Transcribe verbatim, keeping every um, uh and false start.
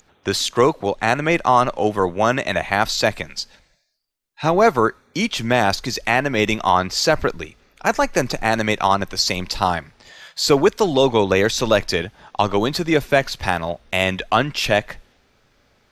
The stroke will animate on over one and a half seconds. However, each mask is animating on separately. I'd like them to animate on at the same time. So with the logo layer selected, I'll go into the effects panel and uncheck